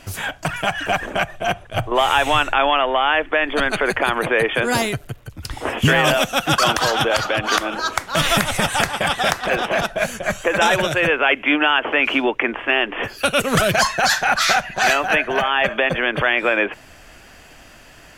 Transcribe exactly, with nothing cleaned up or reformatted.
I want I want a live Benjamin for the conversation. Right. Straight yeah. up, Stone Cold Dead Benjamin. Because I will say this, I do not think he will consent. Right. I don't think live Benjamin Franklin is